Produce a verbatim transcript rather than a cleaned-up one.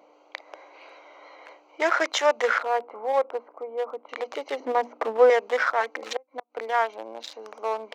Я хочу отдыхать в отпуск уехать, улететь из Москвы, отдыхать, лежать на пляже, на шезлонге.